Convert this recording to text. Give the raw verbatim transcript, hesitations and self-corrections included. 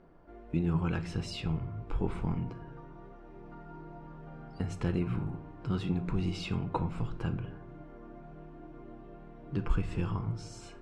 une relaxation profonde. Installez-vous dans une position confortable, de préférence